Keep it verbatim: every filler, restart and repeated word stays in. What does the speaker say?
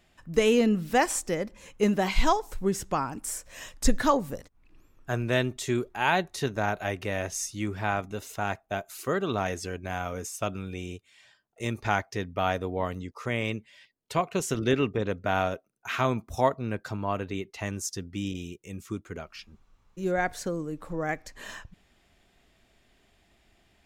They invested in the health response to COVID. And then to add to that, I guess, you have the fact that fertilizer now is suddenly impacted by the war in Ukraine. Talk to us a little bit about how important a commodity it tends to be in food production. You're absolutely correct.